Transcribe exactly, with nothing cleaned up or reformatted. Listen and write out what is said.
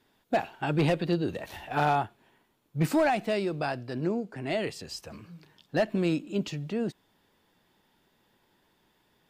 Well, I'll be happy to do that. Uh, before I tell you about the new Canary system, let me introduce